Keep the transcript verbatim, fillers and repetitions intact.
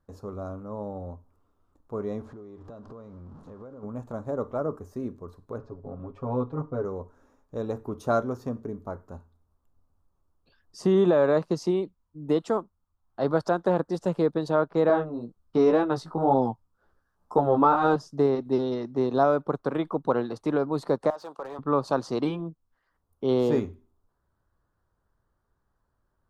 venezolano podría influir tanto en, eh, bueno, en un extranjero. Claro que sí, por supuesto, como muchos otros, pero el escucharlo siempre impacta. Sí, la verdad es que sí. De hecho, hay bastantes artistas que yo pensaba que eran, que eran así como, como más de, de, del lado de Puerto Rico por el estilo de música que hacen, por ejemplo, Salserín. eh, Sí,